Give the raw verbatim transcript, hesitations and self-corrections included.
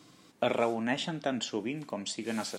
Es reuneixen tan sovint com siga necessari.